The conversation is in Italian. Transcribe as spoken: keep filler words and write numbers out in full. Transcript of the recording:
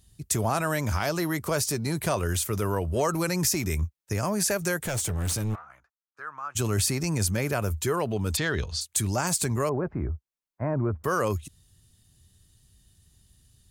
To honoring highly requested new colors for their award-winning seating, they always have their customers in mind. Their modular seating is made out of durable materials to last and grow with you. And with Burrow...